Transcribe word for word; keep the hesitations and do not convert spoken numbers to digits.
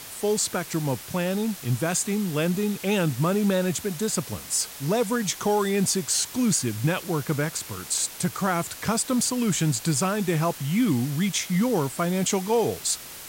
Full spectrum of planning, investing, lending, and money management disciplines. Leverage Corient's exclusive network of experts to craft custom solutions designed to help you reach your financial goals.